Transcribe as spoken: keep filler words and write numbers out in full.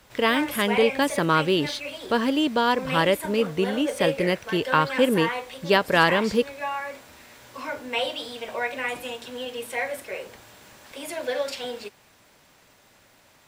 crank handle का समावेश पहली बार भारत में दिल्ली सल्तनत के आखिर में या प्रारंभिक